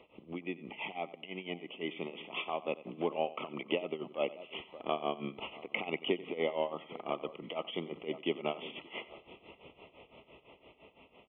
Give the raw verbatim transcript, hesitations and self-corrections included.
we didn't have any indication as to how that would all come together, but um, the kind of kids they are, uh, the production that they've given us,